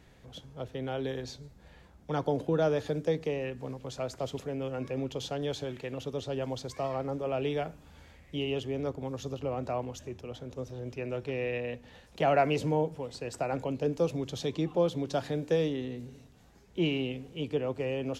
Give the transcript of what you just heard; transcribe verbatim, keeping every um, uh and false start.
Pues, al final es una conjura de gente que bueno, pues ha estado sufriendo durante muchos años el que nosotros hayamos estado ganando la Liga y ellos viendo cómo nosotros levantábamos títulos. Entonces entiendo que, que ahora mismo pues estarán contentos muchos equipos, mucha gente y, y, y creo que nosotros